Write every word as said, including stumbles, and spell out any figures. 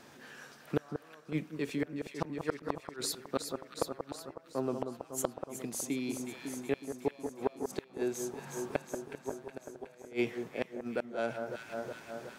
You, if you if you if you're on the side, you can see you know, what is and uh,